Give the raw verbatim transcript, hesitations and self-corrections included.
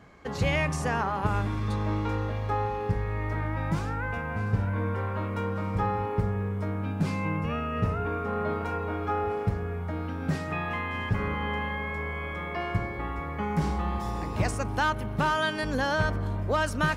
Jigsaw. I guess I thought that falling in love was my